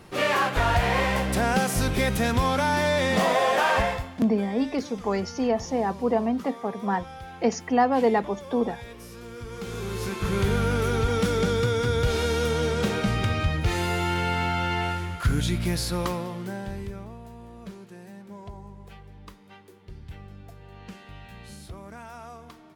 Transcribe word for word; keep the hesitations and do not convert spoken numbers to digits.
De ahí que su poesía sea puramente formal, esclava de la postura.